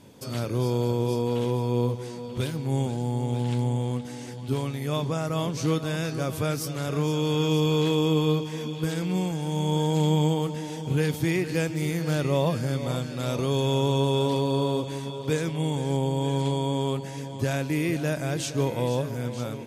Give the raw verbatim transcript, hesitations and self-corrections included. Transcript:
نرو بمون، دنیا برام شده قفس، نرو بمون، رفیق نیمه راه من، نرو بمون، دلیل عشق و آه من.